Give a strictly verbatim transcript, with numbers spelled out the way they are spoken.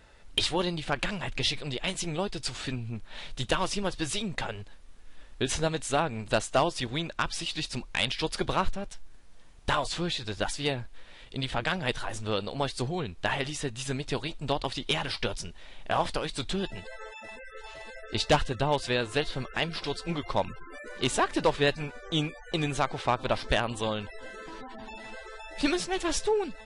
Ich wurde in die Vergangenheit geschickt, um die einzigen Leute zu finden, die Daos jemals besiegen können. Willst du damit sagen, dass Daos die Ruinen absichtlich zum Einsturz gebracht hat? Daos fürchtete, dass wir in die Vergangenheit reisen würden, um euch zu holen. Daher ließ er diese Meteoriten dort auf die Erde stürzen. Er hoffte, euch zu töten. Ich dachte, Daos wäre selbst beim Einsturz umgekommen. Ich sagte doch, wir hätten ihn in den Sarkophag wieder sperren sollen. Wir müssen etwas tun.